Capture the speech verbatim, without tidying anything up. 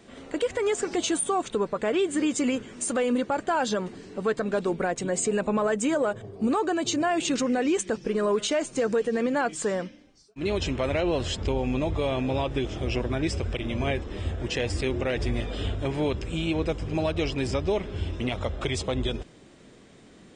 Каких-то несколько часов, чтобы покорить зрителей своим репортажем. В этом году «Братья» сильно помолодела. Много начинающих журналистов приняло участие в этой номинации. Мне очень понравилось, что много молодых журналистов принимает участие в «Братьях». Вот. И вот этот молодежный задор меня как корреспондент